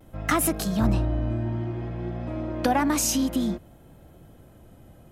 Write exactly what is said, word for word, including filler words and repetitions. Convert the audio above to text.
和樹米ドラマ シーディー